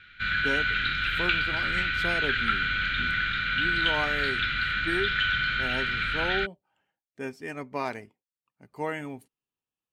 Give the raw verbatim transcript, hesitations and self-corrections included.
that focuses on inside of you. You are a spirit that has a soul that's in a body. According